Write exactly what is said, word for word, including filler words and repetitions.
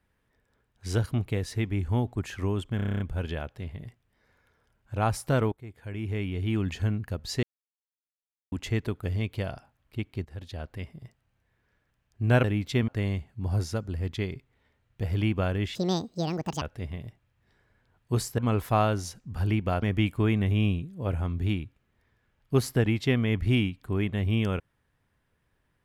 जख्म कैसे भी हों कुछ रोज़ में भर जाते हैं। रास्ता रोके खड़ी है यही उलझन कब से, पूछे तो कहें क्या कि किधर जाते हैं। नर रीचे में मुहज़्ज़ब लहजे पहली बारिश में ये रंग उतर जाते हैं। उस तरह अल्फाज भली बात में भी कोई नहीं और हम भी, उस तरीचे में भी कोई नहीं और